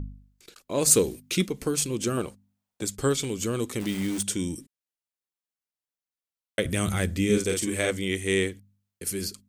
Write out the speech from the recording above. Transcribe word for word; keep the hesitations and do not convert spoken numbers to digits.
Also, keep a personal journal. This personal journal can be used to write down ideas that you have in your head. If it's